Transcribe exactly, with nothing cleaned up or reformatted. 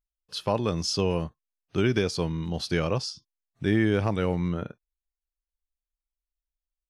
fallen, så då är det det som måste göras. Det är ju, handlar ju om